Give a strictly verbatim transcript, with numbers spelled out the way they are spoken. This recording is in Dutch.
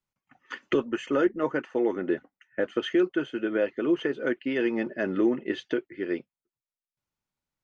Tot besluit nog het volgende: het verschil tussen de werkloosheidsuitkeringen en loon is te gering.